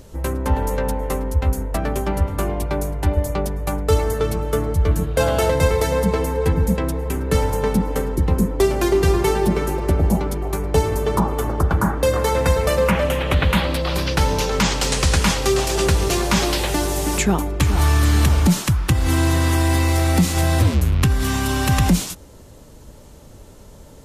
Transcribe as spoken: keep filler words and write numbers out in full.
Drop.